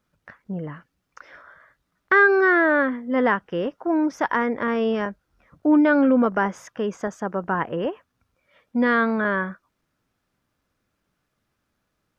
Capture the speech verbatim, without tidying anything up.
nila. Ang uh, lalaki kung saan ay uh, unang lumabas kaysa sa babae ng uh,